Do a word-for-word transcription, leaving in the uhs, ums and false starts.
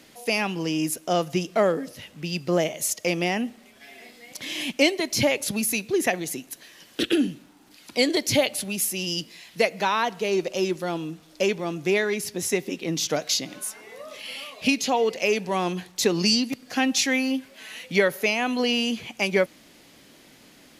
families of the earth be blessed. Amen. Amen. In the text we see, please have your seats. In the text we see that God gave Abram, Abram very specific instructions. He told Abram to leave your country, your family, and your